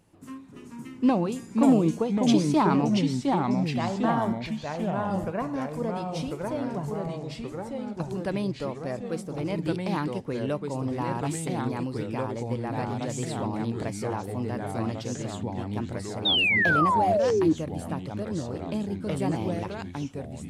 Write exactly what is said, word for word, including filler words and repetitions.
Noi comunque, comunque ci siamo, ci siamo, ci siamo, ci siamo. Un programma a cura di Cinzia. Appuntamento per questo venerdì è anche quello con la rassegna musicale della Valigia dei Suoni presso la Fondazione Cerri Suoni. Elena Guerra ha intervistato per noi Enrico Zanella.